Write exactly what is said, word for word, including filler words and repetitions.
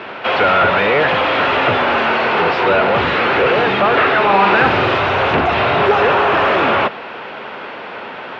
Time here. What's that one? Good, Carter, come on now.